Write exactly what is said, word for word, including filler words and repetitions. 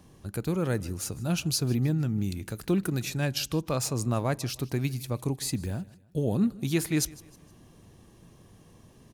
который родился в нашем современном мире, как только начинает что-то осознавать и что-то видеть вокруг себя, он, если